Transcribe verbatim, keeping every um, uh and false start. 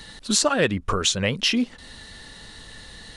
Society person, ain't she?